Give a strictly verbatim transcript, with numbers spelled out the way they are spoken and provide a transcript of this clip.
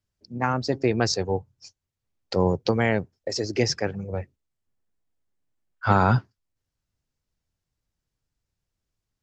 नाम से फेमस है वो। तो तुम्हें ऐसे गेस करनी है भाई। हाँ।